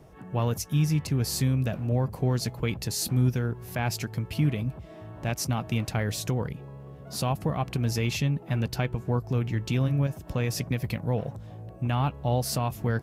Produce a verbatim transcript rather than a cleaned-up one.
While it's easy to assume that more cores equate to smoother, faster computing, that's not the entire story. Software optimization and the type of workload you're dealing with play a significant role. Not all software